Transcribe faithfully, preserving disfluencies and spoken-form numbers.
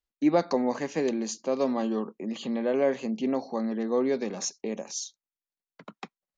Iba como jefe del Estado Mayor el general argentino Juan Gregorio de las Heras.